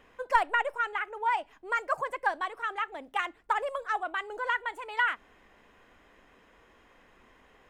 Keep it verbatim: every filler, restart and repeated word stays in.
มึงเกิดมาด้วยความรักนะเว้ยมันก็ควรจะเกิดมาด้วยความรักเหมือนกันตอนที่มึงเอากับมันมึงก็รักมันใช่ไหมล่ะ